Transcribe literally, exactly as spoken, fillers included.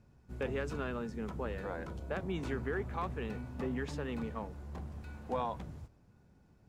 That he has an idol, he's gonna play it. Right. That means you're very confident that you're sending me home. Well,